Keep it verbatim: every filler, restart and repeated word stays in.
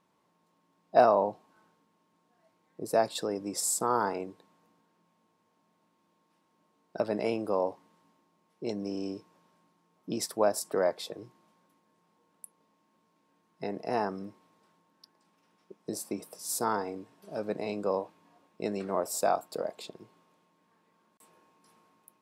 L is actually the sine of an angle in the east-west direction, and M is the sine of an angle in the north-south direction.